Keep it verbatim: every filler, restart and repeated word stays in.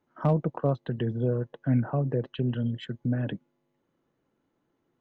How to cross the desert and how their children should marry.